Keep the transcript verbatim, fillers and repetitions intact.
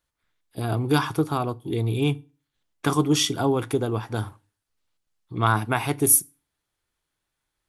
آه، قام جاي حاططها على طول، يعني ايه، تاخد وش الاول كده لوحدها، مع مع حته س-